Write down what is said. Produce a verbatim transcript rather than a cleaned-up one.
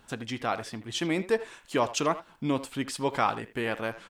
digitale semplicemente, chiocciola Notflix vocale per